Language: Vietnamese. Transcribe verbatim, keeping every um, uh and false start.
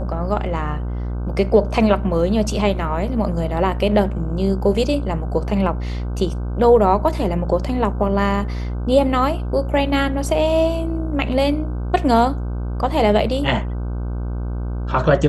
có gọi là một cái cuộc thanh lọc mới, như chị hay nói mọi người, đó là cái đợt như Covid ấy là một cuộc thanh lọc, thì đâu đó có thể là một cuộc thanh lọc, hoặc là như em nói Ukraine nó sẽ mạnh lên bất ngờ, có thể là vậy đi. À, hoặc là